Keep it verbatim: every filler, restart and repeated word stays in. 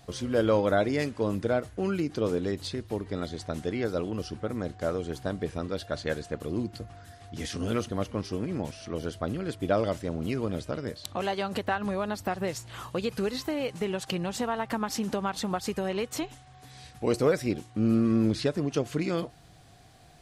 Posible lograría encontrar un litro de leche porque en las estanterías de algunos supermercados está empezando a escasear este producto. Y es uno de los que más consumimos, los españoles. Pilar García Muñiz, buenas tardes. Hola, John, ¿qué tal? Muy buenas tardes. Oye, ¿tú eres de, de los que no se va a la cama sin tomarse un vasito de leche? Pues te voy a decir, mmm, si hace mucho frío,